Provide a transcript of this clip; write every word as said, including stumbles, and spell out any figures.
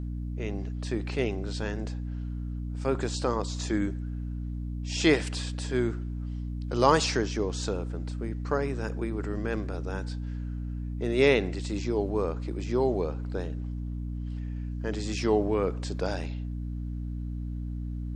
in Two Kings, and the focus starts to shift to Elisha as your servant. We pray that we would remember that in the end it is your work. It was your work then, and it is your work today.